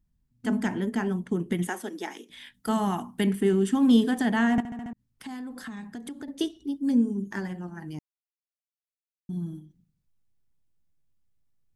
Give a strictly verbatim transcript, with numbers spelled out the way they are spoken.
จำกัดเรื่องการลงทุนเป็นซะส่วนใหญ่ ก็เป็นฟิลช่วงนี้ก็จะได้แค่ลูกค้ากระจุกกระจิกนิดนึงอะไรประมาณเนี้ยอืม